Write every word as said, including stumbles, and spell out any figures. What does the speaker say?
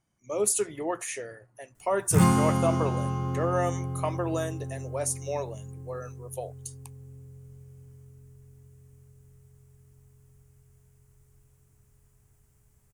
Most of Yorkshire and parts of Northumberland, Durham, Cumberland, and Westmoreland were in revolt.